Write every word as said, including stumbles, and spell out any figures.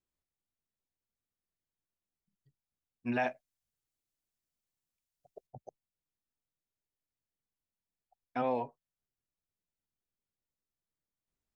لا. اه.